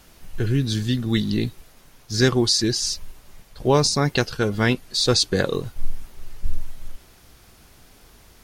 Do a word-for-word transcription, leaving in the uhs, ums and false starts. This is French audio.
Rue du Viguier, zéro six, trois cent quatre-vingts Sospel